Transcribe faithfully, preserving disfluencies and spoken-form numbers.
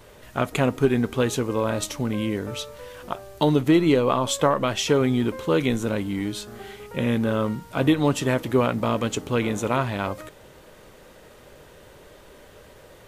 I've kind of put into place over the last twenty years. Uh, on the video, I'll start by showing you the plugins that I use, and um, I didn't want you to have to go out and buy a bunch of plugins that I have.